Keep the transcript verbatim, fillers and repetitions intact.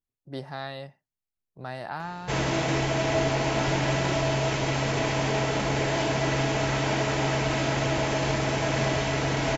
behind my eye